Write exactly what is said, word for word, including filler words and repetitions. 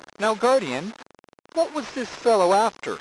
Now, Guardian, what was this fellow after?